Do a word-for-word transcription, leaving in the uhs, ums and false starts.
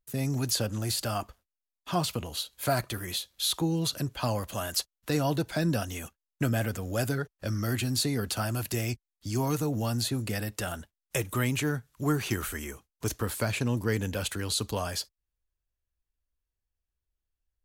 thing would suddenly stop. Hospitals, factories, schools, and power plants, they all depend on you. No matter the weather, emergency, or time of day, you're the ones who get it done. At Grainger, we're here for you with professional-grade industrial supplies.